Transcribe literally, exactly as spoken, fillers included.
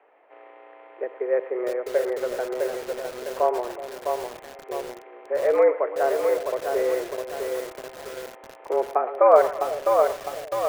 Les pide si me dio permiso también. ¿Cómo? ¿Cómo? ¿Cómo? Es muy importante, es muy importante porque como pastor, pastor, pastor.